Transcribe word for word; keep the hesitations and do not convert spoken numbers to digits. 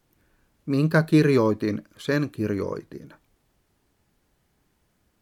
Minkä kirjoitin, sen kirjoitin.